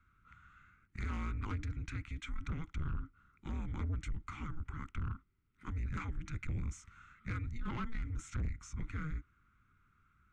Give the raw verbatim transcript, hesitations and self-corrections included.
And I didn't take you to a doctor. Um, I went to a chiropractor. I mean, how ridiculous. And, you know, I made mistakes, okay?